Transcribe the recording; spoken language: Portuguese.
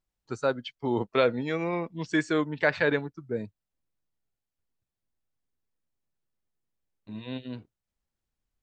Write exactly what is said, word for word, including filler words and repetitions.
sabe? Tipo, pra mim, eu não, não sei se eu me encaixaria muito bem. Hum,